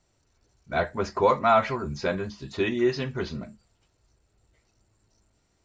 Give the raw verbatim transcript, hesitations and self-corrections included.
Mack was court-martialed and sentenced to two years' imprisonment.